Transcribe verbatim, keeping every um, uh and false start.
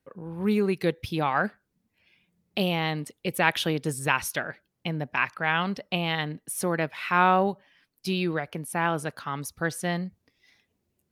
really good P R, and it's actually a disaster in the background. And sort of how do you reconcile as a comms person